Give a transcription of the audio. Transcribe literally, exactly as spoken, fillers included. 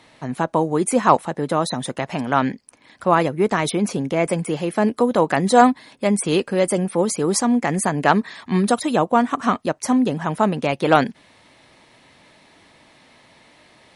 文發佈會之後發表咗上述嘅評論。佢話由於大選前嘅政治氣氛高度緊張，因此佢嘅政府小心謹慎咁唔作出有關黑客入侵影響方面嘅結論。